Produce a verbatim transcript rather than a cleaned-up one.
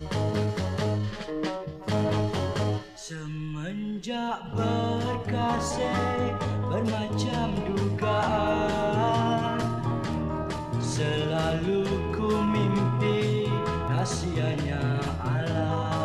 Semenjak berkasih bermacam dugaan, selalu ku mimpi rahsianya alam.